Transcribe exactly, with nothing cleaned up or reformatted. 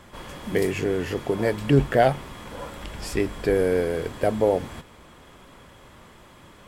Mais je, je connais deux cas. C'est euh, d'abord